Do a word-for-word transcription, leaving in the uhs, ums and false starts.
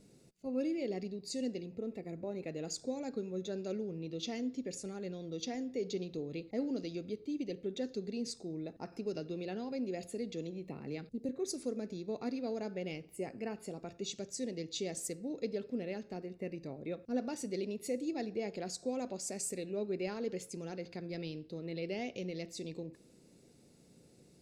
Favorire la riduzione dell'impronta carbonica della scuola coinvolgendo alunni, docenti, personale non docente e genitori è uno degli obiettivi del progetto Green School, attivo dal duemilanove in diverse regioni d'Italia. Il percorso formativo arriva ora a Venezia grazie alla partecipazione del C S V e di alcune realtà del territorio. Alla base dell'iniziativa l'idea che la scuola possa essere il luogo ideale per stimolare il cambiamento nelle idee e nelle azioni concrete.